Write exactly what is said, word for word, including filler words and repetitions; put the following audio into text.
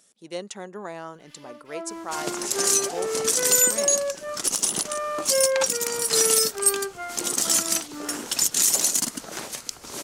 He then turned around, and to my great surprise, explained the whole thing to his friends.